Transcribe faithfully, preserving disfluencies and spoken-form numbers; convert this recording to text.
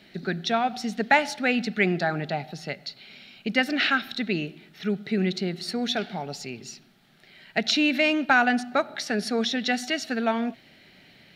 to good jobs is the best way to bring down a deficit. It doesn't have to be through punitive social policies. Achieving balanced books and social justice for the long